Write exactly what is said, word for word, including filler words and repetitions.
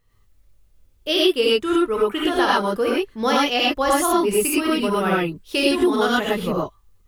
এই কে'কটোৰ প্ৰকৃত দামতকৈ মই এক পইচাও বেছিকৈ দিব নোৱাৰিম, সেইটো মনত ৰাখিব।